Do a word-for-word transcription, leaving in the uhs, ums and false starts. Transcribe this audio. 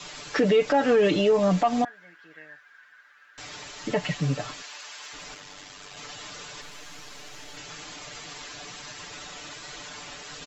그 밀가루를 이용한 빵 만들기를 시작했습니다.